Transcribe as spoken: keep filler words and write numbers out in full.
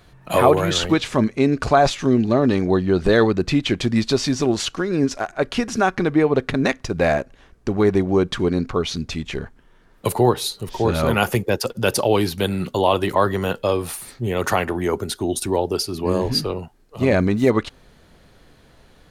Oh, How do right, you switch right. from in-classroom learning where you're there with the teacher to these just these little screens? A, a kid's not going to be able to connect to that the way they would to an in-person teacher. Of course, of course. So, and I think that's that's always been a lot of the argument of, you know, trying to reopen schools through all this as well. Mm-hmm. So um, yeah, I mean, yeah, we're